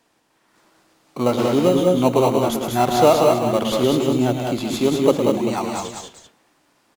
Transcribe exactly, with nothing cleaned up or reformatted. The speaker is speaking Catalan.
Les ajudes no poden destinar-se a inversions ni a adquisicions patrimonials.